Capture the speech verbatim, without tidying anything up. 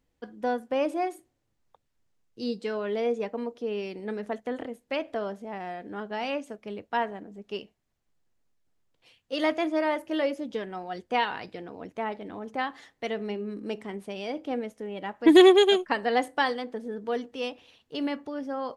dos veces y yo le decía como que no me falta el respeto, o sea, no haga eso, ¿qué le pasa? No sé qué. Y la tercera vez que lo hizo, yo no volteaba, yo no volteaba, yo no volteaba, pero me, me cansé de que me estuviera pues tocando la espalda, entonces volteé y me puso